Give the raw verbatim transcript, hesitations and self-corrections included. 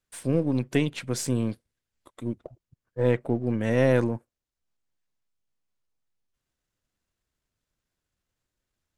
Fungo, não tem, tipo assim, é, cogumelo.